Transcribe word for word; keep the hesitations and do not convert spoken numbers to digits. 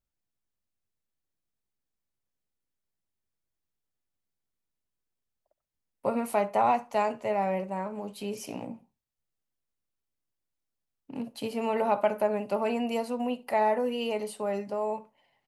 Pues me falta bastante, la verdad, muchísimo. Muchísimo. Los apartamentos hoy en día son muy caros y el sueldo